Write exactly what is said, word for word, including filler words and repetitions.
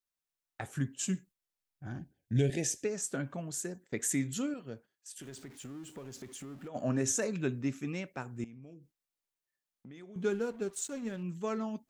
elle fluctue. Hein? Le respect, c'est un concept. Fait que c'est dur si tu es respectueux, c'est pas respectueux. Puis là, on essaie de le définir par des mots. Mais au-delà de ça, il y a une volonté